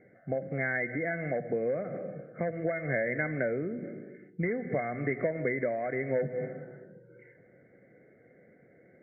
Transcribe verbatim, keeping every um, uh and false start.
Một ngày chỉ ăn một bữa, không quan hệ nam nữ. Nếu phạm thì con bị đọa địa ngục.